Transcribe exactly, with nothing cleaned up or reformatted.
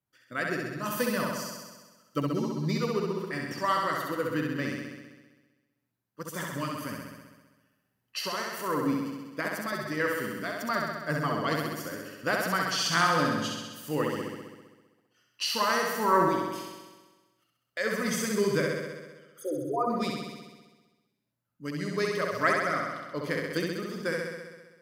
and I did nothing else, the move, needle would move and progress would have been made. What's that one thing? Try it for a week. That's my dare for you. That's my, as my wife would say, that's my challenge for you. Try it for a week. Every single day. For one week. When you wake up right now, okay, think through the day.